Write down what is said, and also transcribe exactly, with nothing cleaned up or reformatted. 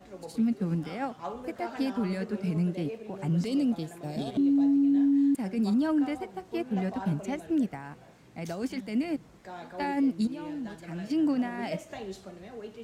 주시면 좋은데요. 세탁기에 돌려도 되는 게 있고 안 되는 게 있어요. 작은 인형들 세탁기에 돌려도 괜찮습니다. 넣으실 때는 일단 인형 장신구나